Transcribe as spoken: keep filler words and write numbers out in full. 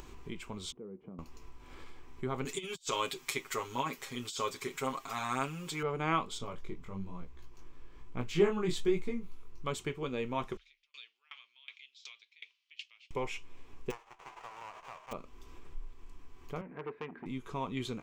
Each one is a stereo channel. You have an inside kick drum mic, inside the kick drum, and you have an outside kick drum mic. Now, generally speaking, most people, when they mic up a kick drum, they ram a mic inside the kick, bish bash bosh. Don't ever think that you can't use an